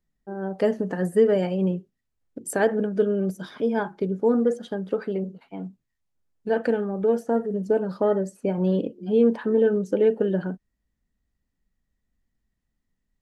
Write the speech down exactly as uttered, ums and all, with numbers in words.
آه، كانت متعذبة يا عيني. ساعات بنفضل نصحيها على التليفون بس عشان تروح الامتحان. لا، كان الموضوع صعب بالنسبة لها خالص، يعني هي متحملة المسؤولية كلها.